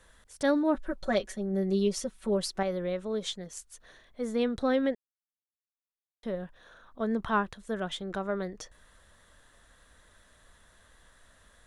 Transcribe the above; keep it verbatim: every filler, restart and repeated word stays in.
Still more perplexing than the use of force by the revolutionists is the employment of on the part of the Russian government.